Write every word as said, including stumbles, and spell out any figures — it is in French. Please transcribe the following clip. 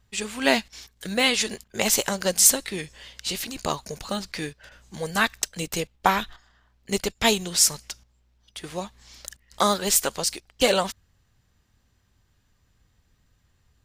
Je voulais, mais je, mais c'est en grandissant que j'ai fini par comprendre que mon acte n'était pas, n'était pas innocente, tu vois, en restant parce que quel enfant